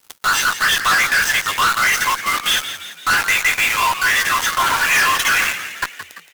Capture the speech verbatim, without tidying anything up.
A submersible interceptable crystal groups, and individual crystals on the crystal tree.